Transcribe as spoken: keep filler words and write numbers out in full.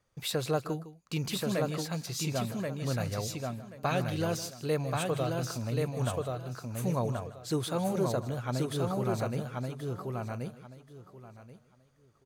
फिसाज्लाखौ दिन्थिफुंनायनि सानसे सिगां मोनायाव बा गिलास लेमन सदा लोंखांनायनि उनाव फुङाव जौसाङाव रोजाबनो हानाय गोहोखौ लानानै